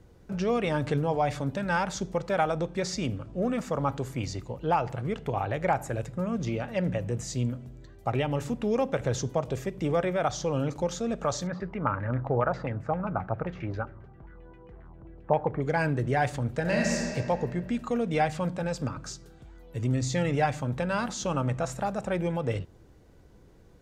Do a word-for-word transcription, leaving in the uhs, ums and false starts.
Maggiori, anche il nuovo iPhone X R supporterà la doppia SIM, una in formato fisico, l'altra virtuale grazie alla tecnologia Embedded SIM. Parliamo al futuro perché il supporto effettivo arriverà solo nel corso delle prossime settimane, ancora senza una data precisa. Poco più grande di iPhone X S e poco più piccolo di iPhone X S Max. Le dimensioni di iPhone X R sono a metà strada tra i due modelli.